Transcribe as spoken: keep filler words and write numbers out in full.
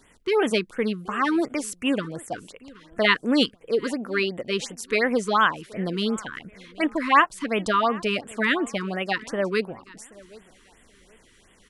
There was a pretty violent dispute on the subject, but at length it was agreed that they should spare his life in the meantime, and perhaps have a dog dance round him when they got to their wigwams.